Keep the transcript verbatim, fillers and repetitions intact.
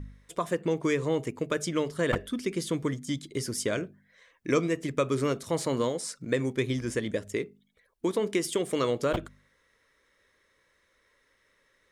parfaitement cohérentes et compatibles entre elles à toutes les questions politiques et sociales. L'homme n'a-t-il pas besoin de transcendance, même au péril de sa liberté? Autant de questions fondamentales